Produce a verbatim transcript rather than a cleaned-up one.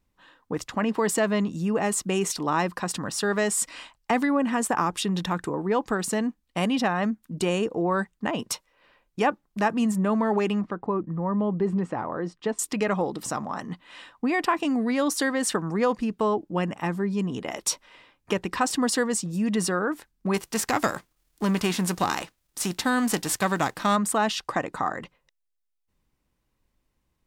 With twenty-four seven U S-based live customer service, everyone has the option to talk to a real person anytime, day or night. Yep, that means no more waiting for, quote, normal business hours just to get a hold of someone. We are talking real service from real people whenever you need it. Get the customer service you deserve with Discover. Limitations apply. See terms at discover.com slash credit card.